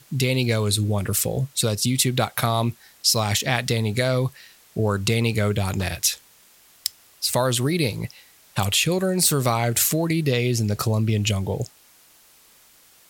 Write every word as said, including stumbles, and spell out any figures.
Danny Go is wonderful. So that's youtube.com slash at Danny Go or danny go dot net. As far as reading, How Children Survived forty days in the Colombian Jungle.